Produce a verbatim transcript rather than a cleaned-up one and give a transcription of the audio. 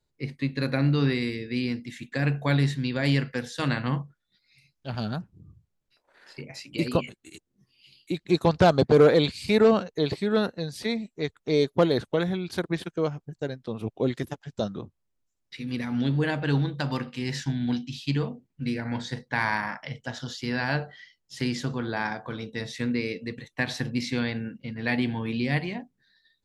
estoy tratando de, de identificar cuál es mi buyer persona, ¿no? Ajá. Sí, así que Y, co- ahí. y, y contame, pero el giro, el giro en sí, eh, eh, ¿cuál es? ¿Cuál es el servicio que vas a prestar entonces? ¿O el que estás prestando? Sí, mira, muy buena pregunta porque es un multigiro, digamos, esta, esta sociedad se hizo con la, con la intención de, de prestar servicio en, en el área inmobiliaria,